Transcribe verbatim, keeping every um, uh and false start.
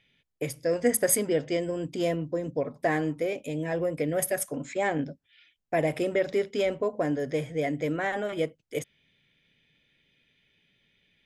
Esto te estás invirtiendo un tiempo importante en algo en que no estás confiando. ¿Para qué invertir tiempo cuando desde antemano ya